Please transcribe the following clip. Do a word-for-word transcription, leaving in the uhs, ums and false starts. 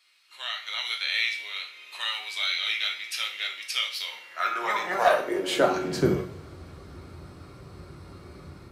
Crying, because I was at the age where crying was like, oh, you gotta be tough, you gotta be tough, so I knew I didn't cry. You had to be in shock, too.